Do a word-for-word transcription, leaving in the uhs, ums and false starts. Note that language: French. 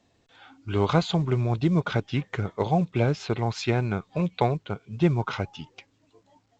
Le Rassemblement démocratique remplace l'ancienne Entente démocratique.